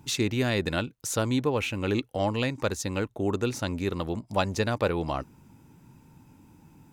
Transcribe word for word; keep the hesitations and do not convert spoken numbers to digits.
ശരിയായതിനാൽ, സമീപ വർഷങ്ങളിൽ ഓൺലൈൻ പരസ്യങ്ങൾ കൂടുതൽ സങ്കീർണ്ണവും വഞ്ചനാപരവുമാണ്.